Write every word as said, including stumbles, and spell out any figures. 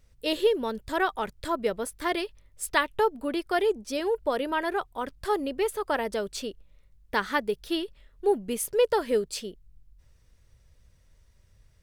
ଏହି ମନ୍ଥର ଅର୍ଥବ୍ୟବସ୍ଥାରେ ଷ୍ଟାର୍ଟଅପ୍‌ଗୁଡ଼ିକରେ ଯେଉଁ ପରିମାଣର ଅର୍ଥ ନିବେଶ କରାଯାଉଛି, ତାହା ଦେଖି ମୁଁ ବିସ୍ମିତ ହେଉଛି।